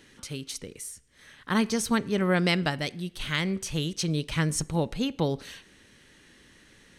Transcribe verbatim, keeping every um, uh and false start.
teach this. And I just want you to remember that you can teach and you can support people